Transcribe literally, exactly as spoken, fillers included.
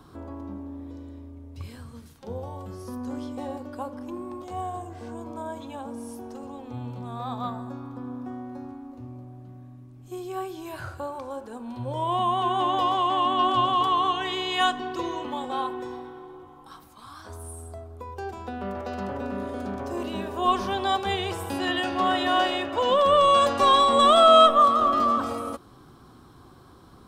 Как нежная струна, я ехала домой, я думала о вас. Тревожна мысль моя и путала вас.